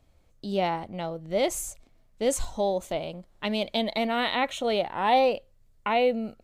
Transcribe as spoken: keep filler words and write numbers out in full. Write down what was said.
yeah, no, this, this whole thing, I mean, and, and I actually, I, I'm